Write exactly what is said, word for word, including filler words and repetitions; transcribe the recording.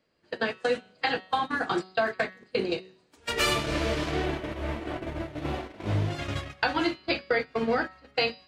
Tonight plays Lieutenant Palmer on Star Trek Continues. I wanted to take a break from work to thank